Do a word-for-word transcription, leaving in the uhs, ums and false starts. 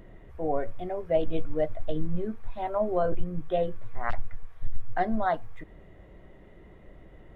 Ford innovated with a new panel-loading day pack, unlike